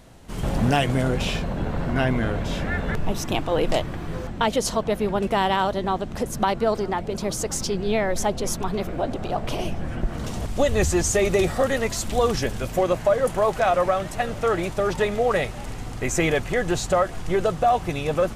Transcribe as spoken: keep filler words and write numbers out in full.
Nightmarish. Nightmarish. I just can't believe it. I just hope everyone got out and all the, it's my building, I've been here sixteen years. I just want everyone to be okay. Witnesses say they heard an explosion before the fire broke out around ten thirty Thursday morning. They say it appeared to start near the balcony of a